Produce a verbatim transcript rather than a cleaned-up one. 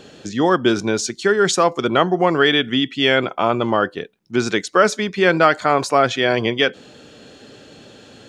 Is your business, secure yourself with the number one rated V P N on the market. Visit expressvpn.com slash yang and get